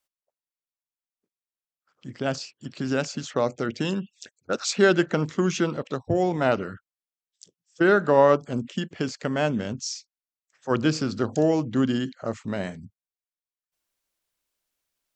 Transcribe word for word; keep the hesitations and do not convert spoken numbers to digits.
Ecclesiastes twelve thirteen. Let us hear the conclusion of the whole matter. Fear God and keep his commandments, for this is the whole duty of man.